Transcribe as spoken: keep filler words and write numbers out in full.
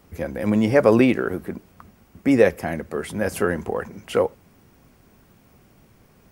And when you have a leader who could be that kind of person, that's very important. So